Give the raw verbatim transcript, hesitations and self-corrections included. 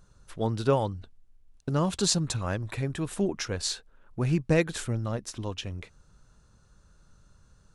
wandered on, and after some time came to a fortress, where he begged for a night's lodging.